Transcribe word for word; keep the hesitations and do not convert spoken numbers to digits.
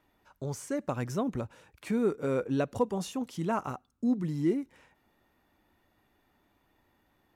On sait par exemple que euh, la propension qu'il a à oublier